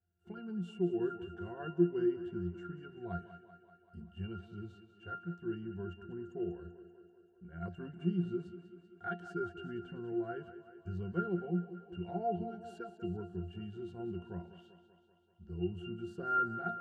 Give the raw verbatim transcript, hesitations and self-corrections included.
flaming sword to guard the way to the tree of life in Genesis chapter three, verse twenty-four. Now through Jesus, access to eternal life is available to all who accept the work of Jesus on the cross. Those who decide not